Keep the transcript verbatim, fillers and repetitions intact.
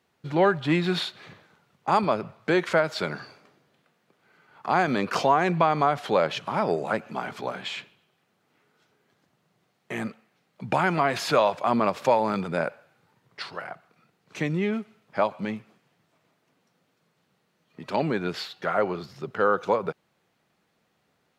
Lord Jesus, I'm a big fat sinner. I am inclined by my flesh. I like my flesh. And by myself, I'm going to fall into that trap. Can you help me? He told me this guy was the Paracletus.